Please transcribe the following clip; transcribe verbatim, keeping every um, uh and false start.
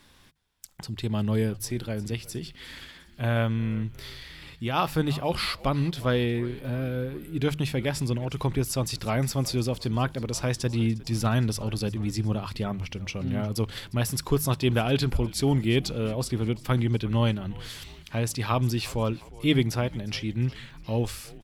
zum Thema neue C dreiundsechzig. Ähm, ja, finde ich auch spannend, weil äh, ihr dürft nicht vergessen, so ein Auto kommt jetzt zwanzig dreiundzwanzig oder so auf den Markt, aber das heißt ja, die designen das Auto seit irgendwie sieben oder acht Jahren bestimmt schon. Mhm. Ja? Also meistens kurz nachdem der alte in Produktion geht, äh, ausgeliefert wird, fangen die mit dem neuen an. Heißt, die haben sich vor ewigen Zeiten entschieden, auf